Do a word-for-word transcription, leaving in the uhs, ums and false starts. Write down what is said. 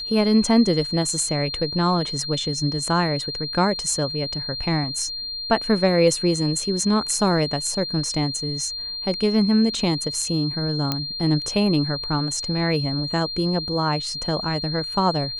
He had intended, if necessary, to acknowledge his wishes and desires with regard to Sylvia to her parents, but for various reasons he was not sorry that circumstances had given him the chance of seeing her alone and obtaining her promise to marry him without being obliged to tell either her father